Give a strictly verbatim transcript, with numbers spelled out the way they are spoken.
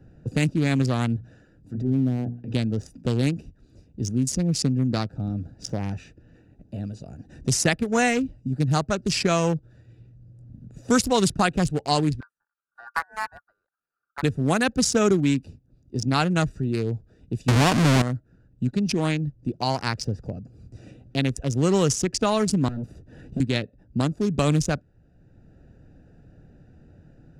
Well, thank you, Amazon, for doing that. Again, the, the link is leadsingersyndrome.com slash Amazon. The second way you can help out the show, first of all, this podcast will always be. If one episode a week is not enough for you, if you want more, you can join the All Access Club. And it's as little as six dollars a month. You get monthly bonus episodes.